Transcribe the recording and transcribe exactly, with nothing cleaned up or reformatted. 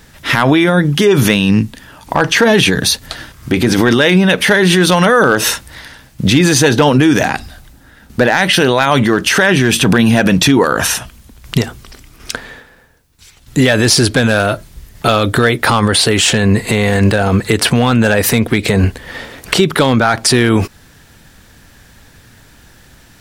how we are giving our treasures. Because if we're laying up treasures on earth, Jesus says don't do that. But actually allow your treasures to bring heaven to earth. Yeah. Yeah, this has been a, a great conversation, and um, it's one that I think we can keep going back to.